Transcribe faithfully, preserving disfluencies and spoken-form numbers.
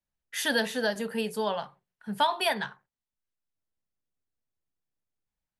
是的，是的，就可以做了，很方便的。